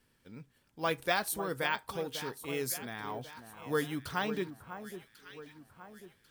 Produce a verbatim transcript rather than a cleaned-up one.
Like that's where like that that's culture, where that, is, that now, is now, where you kind of